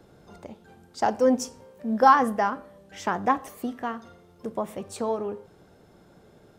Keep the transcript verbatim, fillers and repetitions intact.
Și atunci gazda și-a dat fiica după feciorul